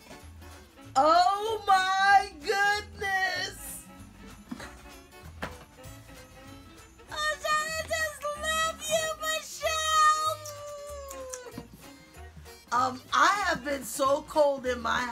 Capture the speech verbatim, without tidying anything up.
Oh my goodness! Oh, I just love you, Michelle! Um, I have been so cold in my